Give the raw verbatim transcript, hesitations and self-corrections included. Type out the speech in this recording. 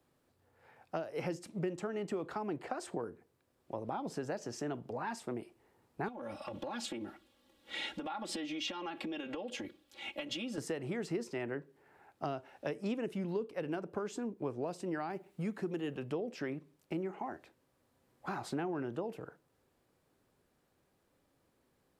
uh, has been turned into a common cuss word. Well, the Bible says that's a sin of blasphemy. Now we're a, a blasphemer. The Bible says you shall not commit adultery. And Jesus said, here's His standard. Uh, uh, even if you look at another person with lust in your eye, you committed adultery in your heart. Wow, so now we're an adulterer.